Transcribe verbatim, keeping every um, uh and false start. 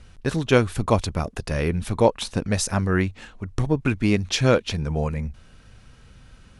Little Joe forgot about the day and forgot that Miss Amory would probably be in church in the morning.